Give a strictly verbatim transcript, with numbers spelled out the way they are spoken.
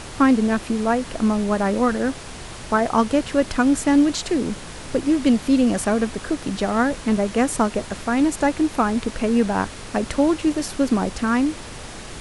find enough you like among what I order, why, I'll get you a tongue sandwich too. But you've been feeding us out of the cookie jar, and I guess I'll get the finest I can find to pay you back. I told you this was my time.